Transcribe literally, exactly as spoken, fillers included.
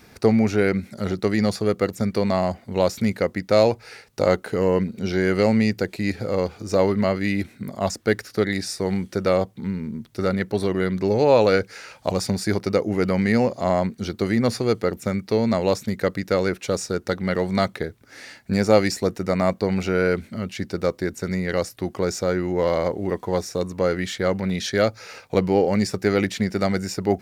k tomu, že, že to výnosové percento na vlastný kapitál, tak že je veľmi taký zaujímavý aspekt, ktorý som teda, teda nepozorujem dlho, ale, ale som si ho teda uvedomil, a že to výnosové percento na vlastný kapitál je v čase takmer rovnaké. Nezávisle teda na tom, že či teda tie ceny rastú, klesajú a úroková sadzba je vyššia alebo nižšia, lebo oni sa tie veličiny teda medzi sebou